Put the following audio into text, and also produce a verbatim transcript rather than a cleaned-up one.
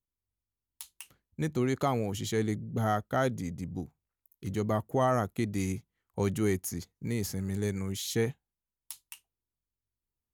Nítorí káwọn òṣìṣẹ́ lè gba káàdì ìdìbò, ìjọba Kwara kéde ọjọ́ Ẹtì ní ìsinmi lẹ́nu iṣẹ́.